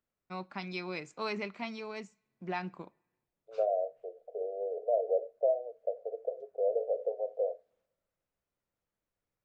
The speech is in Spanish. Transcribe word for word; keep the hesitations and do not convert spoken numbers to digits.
No, Kanye West. O es el Kanye West blanco. No, pues que, no, igual está, está cerca de todo, le falta un montón.